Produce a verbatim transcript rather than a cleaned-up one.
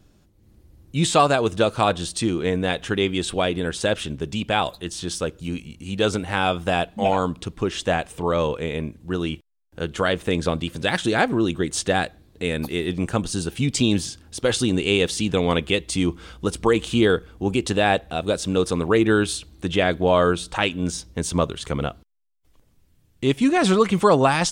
You saw that with Duck Hodges too, in that Tre'Davious White interception, the deep out. It's just like you he doesn't have that no. arm to push that throw and really uh, drive things on defense. Actually, I have a really great stat, and it, it encompasses a few teams, especially in the A F C, that I want to get to. Let's break here. We'll get to that. I've got some notes on the Raiders, the Jaguars, Titans, and some others coming up. If you guys are looking for a last